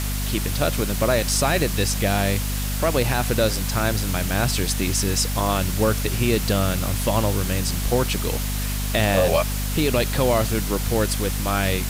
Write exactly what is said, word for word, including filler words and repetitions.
keep in touch with him. But I had cited this guy probably half a dozen times in my master's thesis on work that he had done on faunal remains in Portugal. And oh, wow. he had like co-authored reports with my